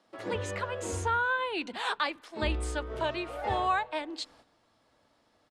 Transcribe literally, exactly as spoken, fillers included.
Please come inside. I've plates of putty four and...